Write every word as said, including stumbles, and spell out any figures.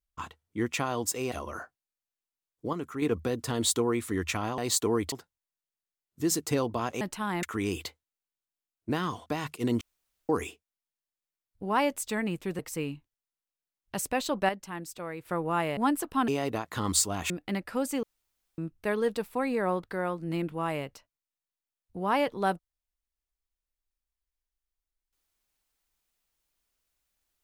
Your child's A L R. Want to create a bedtime story for your child? A story told? Visit Talebot a time create. Now back in enjoy story. Wyatt's Journey Through the Galaxy. A special bedtime story for Wyatt. Once upon a AI.com slash in a cozy room, there lived a four-year-old girl named Wyatt. Wyatt loved